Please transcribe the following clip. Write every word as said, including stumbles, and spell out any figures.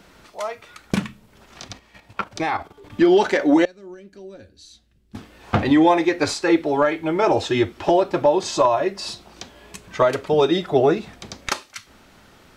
like. Now, you look at where the wrinkle is, and you want to get the staple right in the middle. So you pull it to both sides, try to pull it equally.